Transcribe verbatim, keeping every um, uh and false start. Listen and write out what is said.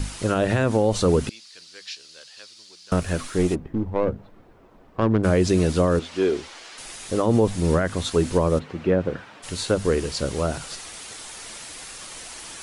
And I have also a deep conviction that heaven would not have created two hearts, harmonizing as ours do, and almost miraculously brought us together to separate us at last.